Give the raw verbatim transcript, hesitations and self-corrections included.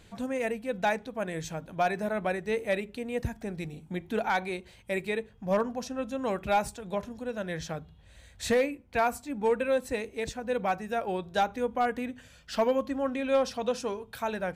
প্রথমে এরিকের দায়িত্ব পান এরশাদ। বারিধারার বাড়িতে এরিককে নিয়ে থাকতেন তিনি। মৃত্যুর আগে এরিকের ভরণ পোষণের জন্য ট্রাস্ট গঠন করে দেন এরশাদ। সেই ট্রাস্টি বোর্ডে রয়েছে এরশাদের ভাতিজা ও জাতীয় পার্টির সভাপতিমণ্ডলীয় সদস্য খালেদা।